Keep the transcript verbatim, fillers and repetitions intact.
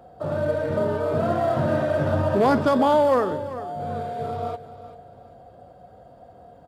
Want some more?